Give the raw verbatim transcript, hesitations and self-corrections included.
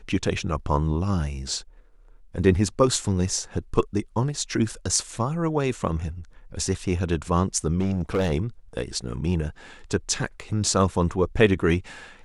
reputation upon lies, and in his boastfulness had put the honest truth as far away from him as if he had advanced the mean claim, there is no meaner, to tack himself onto a pedigree